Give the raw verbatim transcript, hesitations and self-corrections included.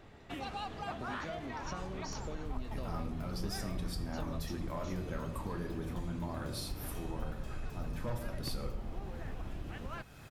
Um, I was listening just now to the audio that I recorded with Roman Mars for uh, the twelfth episode.